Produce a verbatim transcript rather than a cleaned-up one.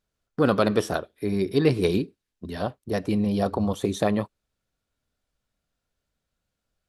Bueno, para empezar, eh, él es gay, ya, ya tiene ya como seis años.